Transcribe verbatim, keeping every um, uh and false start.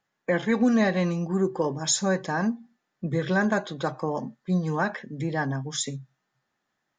Herrigunearen inguruko basoetan birlandatutako pinuak dira nagusi.